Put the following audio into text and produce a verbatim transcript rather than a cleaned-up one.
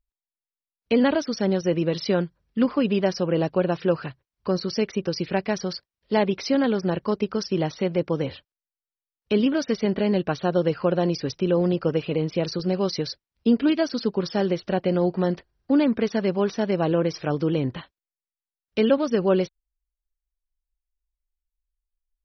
Él narra sus años de diversión, lujo y vida sobre la cuerda floja, con sus éxitos y fracasos, la adicción a los narcóticos y la sed de poder. El libro se centra en el pasado de Jordan y su estilo único de gerenciar sus negocios, incluida su sucursal de Stratton Oakmont, una empresa de bolsa de valores fraudulenta. El Lobos de Wall Street